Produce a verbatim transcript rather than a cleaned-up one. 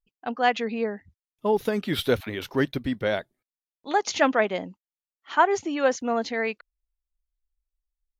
I'm glad you're here. Oh, thank you, Stephanie. It's great to be back. Let's jump right in. How does the U S military